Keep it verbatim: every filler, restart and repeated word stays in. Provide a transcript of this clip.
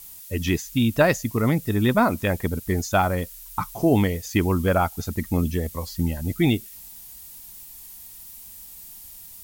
è gestita è sicuramente rilevante anche per pensare a come si evolverà questa tecnologia nei prossimi anni. Quindi